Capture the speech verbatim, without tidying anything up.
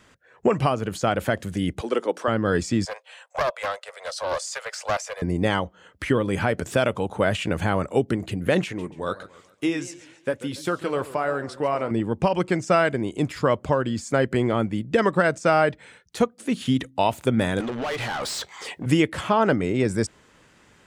One positive side effect of the political primary season, well beyond giving us all a civics lesson in the now purely hypothetical question of how an open convention would work, is that the circular firing squad on the Republican side and the intra-party sniping on the Democrat side took the heat off the man in the White House. The economy, as this